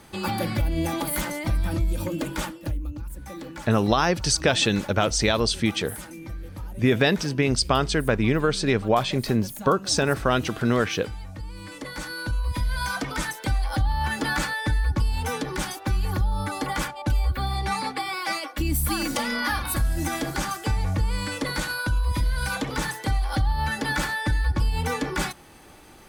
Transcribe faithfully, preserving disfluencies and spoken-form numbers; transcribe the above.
and a live discussion about Seattle's future. The event is being sponsored by the University of Washington's Burke Center for Entrepreneurship.